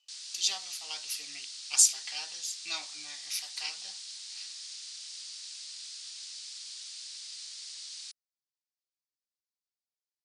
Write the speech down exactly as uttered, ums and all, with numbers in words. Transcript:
Tu já ouviu falar do filme As Facadas? Não, não é Facada.